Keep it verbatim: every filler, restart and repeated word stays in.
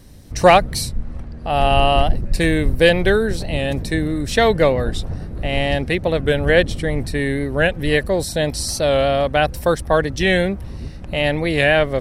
trucks uh, to vendors and to showgoers. And people have been registering to rent vehicles since uh, about the first part of June. And we have a